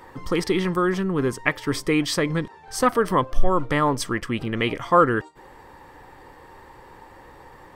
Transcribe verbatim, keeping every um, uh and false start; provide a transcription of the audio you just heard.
The PlayStation version, with its extra stage segment, suffered from a poor balance retweaking to make it harder,